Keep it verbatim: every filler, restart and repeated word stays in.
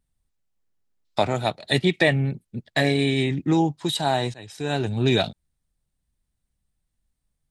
ขอโทษครับไอ้ที่เป็นไอ้รูปผู้ชายใส่เสื้อเหลือง